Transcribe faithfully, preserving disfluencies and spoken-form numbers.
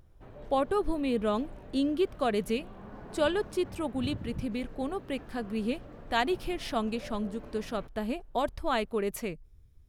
পটভূমির রং ইঙ্গিত করে যে চলচ্চিত্রগুলি পৃথিবীর কোনও প্রেক্ষাগৃহে তারিখের সঙ্গে সংযুক্ত সপ্তাহে অর্থ আয় করেছে।